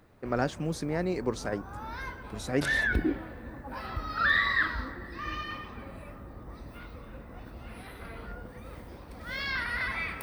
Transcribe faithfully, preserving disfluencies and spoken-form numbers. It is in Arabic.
ملهاش موسم يعني. بورسعيد بورسعيد